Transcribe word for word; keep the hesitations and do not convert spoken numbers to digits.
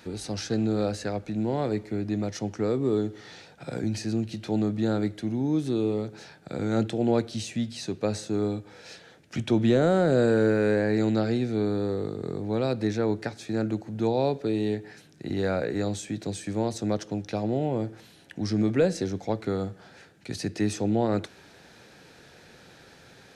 S'enchaîne assez rapidement avec des matchs en club, une saison qui tourne bien avec Toulouse, un tournoi qui suit, qui se passe plutôt bien, et on arrive voilà, déjà aux quarts de finale de Coupe d'Europe et, et, et ensuite en suivant à ce match contre Clermont où je me blesse, et je crois que, que c'était sûrement un